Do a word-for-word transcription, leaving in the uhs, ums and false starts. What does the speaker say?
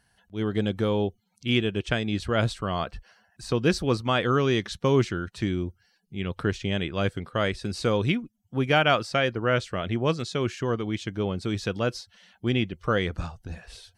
We were going to go eat at a Chinese restaurant. So this was my early exposure to, you know, Christianity, life in Christ. And so he, we got outside the restaurant. He wasn't so sure that we should go in. So he said, let's, we need to pray about this.